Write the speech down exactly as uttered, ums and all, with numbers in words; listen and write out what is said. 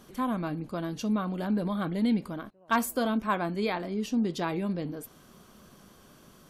تر عمل میکنن چون معمولا به ما حمله نمیکنن. قصد دارن پرونده علیهشون به جریان بندازن.